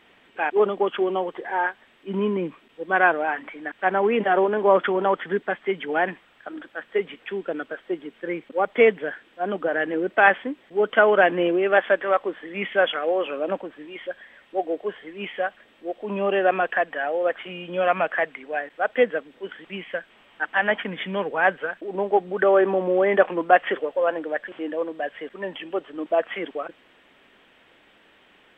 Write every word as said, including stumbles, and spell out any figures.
uone kuchiona kuti a inini gomararo handina. Kana uinaro unenge wachiona kuti riri pastage one kana kuti pastage two kana pastage three. Wapedza vanogara newe pasi votaura newe vasati vakuzivisa zvavo zvavanokuzivisa, vogokuzivisa vokunyorera makadhi avo vachinyora makadhi iwayo. Vapedza kukuzivisa hapana chinhu chinorwadza, unongobuda imomo woenda kunobatsirwa kwavanenge vatienda unobatsirwa. Kune nzvimbo dzinobatsirwa.